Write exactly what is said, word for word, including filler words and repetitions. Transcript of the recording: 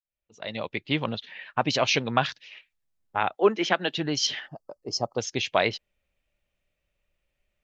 das eine Objektiv und das habe ich auch schon gemacht. Ah, und ich habe natürlich, ich habe das gespeichert.